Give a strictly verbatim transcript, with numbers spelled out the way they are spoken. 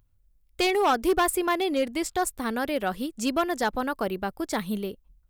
ତେଣୁ ଅଧିବାସୀମାନେ ନିର୍ଦ୍ଦିଷ୍ଟ ସ୍ଥାନରେ ରହି ଜୀବନଯାପନ କରିବାକୁ ଚାହିଁଲେ ।